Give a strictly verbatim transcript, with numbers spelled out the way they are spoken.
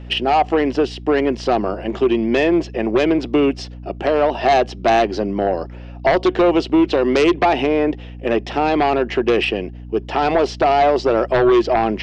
offerings this spring and summer, including men's and women's boots, apparel, hats, bags, and more. Altacovis boots are made by hand in a time-honored tradition with timeless styles that are always on